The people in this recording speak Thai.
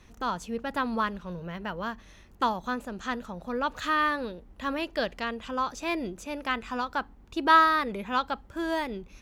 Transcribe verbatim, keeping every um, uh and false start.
ต่อชีวิตประจำวันของหนูไหมแบบว่าต่อความสัมพันธ์ของคนรอบข้างทำให้เกิดการทะเลาะเช่นเช่นการทะเลาะกับที่บ้านหรือทะเลาะกับเพื่อน